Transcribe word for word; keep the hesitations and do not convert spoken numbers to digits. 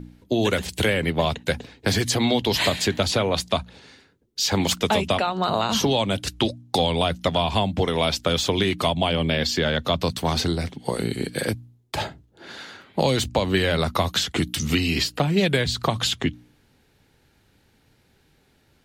uudet treenivaatteet. Ja sit sä mutustat sitä sellaista, semmoista tota, suonet tukkoon laittavaa hampurilaista, jossa on liikaa majoneesia ja katot vaan silleen, että voi että, oispa vielä kaksikymmentäviisi tai edes kaksikymmentä.